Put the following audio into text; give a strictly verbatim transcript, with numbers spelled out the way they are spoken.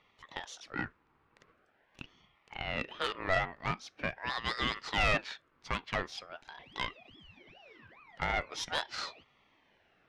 Yes. Uh, Hitler, let's put Rabbit in charge. Take cancer with that. Uh, the Smiths.